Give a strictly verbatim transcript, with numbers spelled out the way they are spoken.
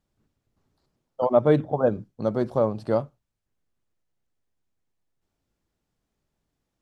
On n'a pas eu de problème. On n'a pas eu de problème en tout cas.